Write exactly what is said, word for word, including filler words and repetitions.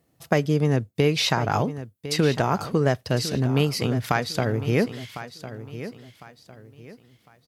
by giving a big shout out to a doc who left us an amazing five-star review.